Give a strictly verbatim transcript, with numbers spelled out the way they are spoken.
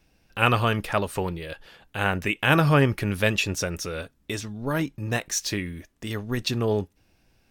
Anaheim, California, and the Anaheim Convention Center is right next to the original